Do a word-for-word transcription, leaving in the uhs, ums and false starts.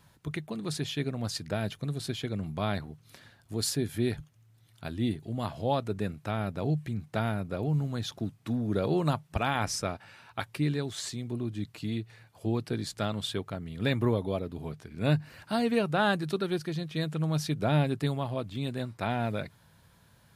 Porque quando você chega numa cidade, quando você chega num bairro, você vê ali uma roda dentada, ou pintada, ou numa escultura, ou na praça, aquele é o símbolo de que Rotary está no seu caminho. Lembrou agora do Rotary, né? Ah, é verdade, toda vez que a gente entra numa cidade tem uma rodinha dentada.